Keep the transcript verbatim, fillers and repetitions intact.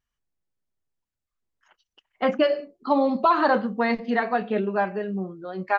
Es que como un pájaro tú puedes ir a cualquier lugar del mundo. En